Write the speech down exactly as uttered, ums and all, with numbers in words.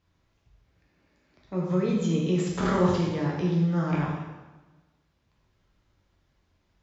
выйди из профиля ильнара